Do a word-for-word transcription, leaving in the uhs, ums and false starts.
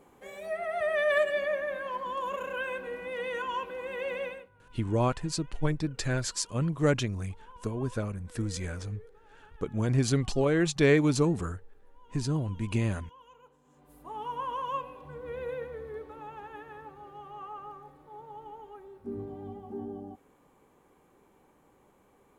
He wrought his appointed tasks ungrudgingly, though without enthusiasm. But when his employer's day was over, his own began.